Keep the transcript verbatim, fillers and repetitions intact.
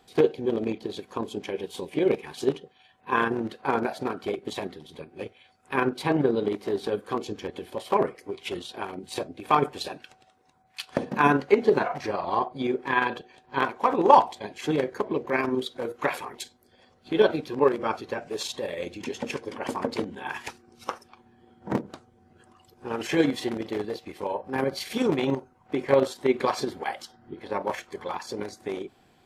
thirty millimetres of concentrated sulfuric acid, and, and that's ninety-eight percent incidentally, and ten millilitres of concentrated phosphoric, which is um, seventy-five percent. And into that jar you add uh, quite a lot, actually, a couple of grams of graphite. So you don't need to worry about it at this stage, you just chuck the graphite in there. And I'm sure you've seen me do this before. Now it's fuming because the glass is wet, because I washed the glass, and as the